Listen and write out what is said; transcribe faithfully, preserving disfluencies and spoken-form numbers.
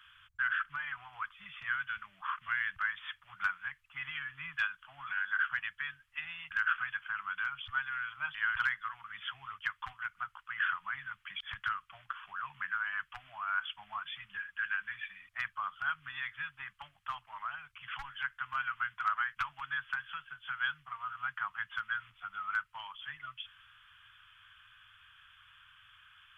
Le chemin Wawati, c'est un de nos chemins principaux de l'A V E C. Il est uni, dans le fond, le, le chemin d'Épine et le chemin de Ferme-Neuve. Malheureusement, il y a un très gros ruisseau là, qui a complètement coupé le chemin. Là, puis c'est un pont qu'il faut là. Mais là, un pont, à ce moment-ci de, de l'année, c'est impensable. Mais il existe des ponts temporaires qui font exactement le même travail. Donc, on installe ça cette semaine. Probablement qu'en fin de semaine, ça devrait passer. Là.